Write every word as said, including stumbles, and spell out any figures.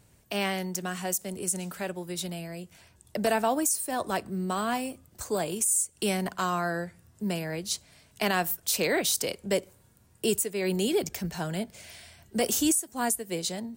and my husband is an incredible visionary. But I've always felt like my place in our marriage, and I've cherished it, but it's a very needed component. But he supplies the vision,